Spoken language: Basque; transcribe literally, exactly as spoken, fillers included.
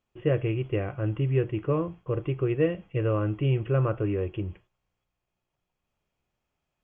Haizeak egitea antibiotiko, kortikoide edo antiinflamatorioekin.